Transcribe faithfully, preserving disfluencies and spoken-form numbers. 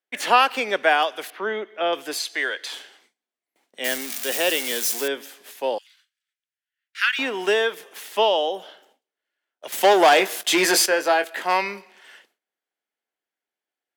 Talking about the fruit of the Spirit, and the heading is live full. How do you live full, a full life? Jesus says, I've come